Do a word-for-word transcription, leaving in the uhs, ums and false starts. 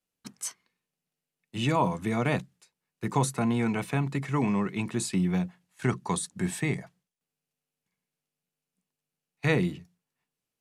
Ja, vi har rätt. Det kostar niohundrafemtio kronor inklusive frukostbuffé. Hej!